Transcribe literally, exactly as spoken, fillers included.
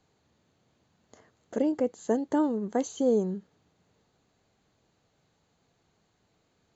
прыгать с зонтом в бассейн